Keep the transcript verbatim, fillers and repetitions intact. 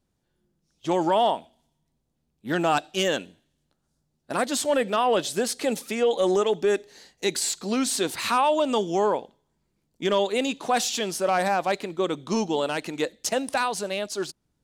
You're wrong. You're not in. And I just want to acknowledge this can feel a little bit exclusive. How in the world? You know, any questions that I have, I can go to Google and I can get ten thousand answers.